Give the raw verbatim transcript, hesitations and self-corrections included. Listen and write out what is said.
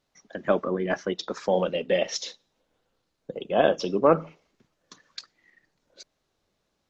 and help elite athletes perform at their best. There you go. That's a good one.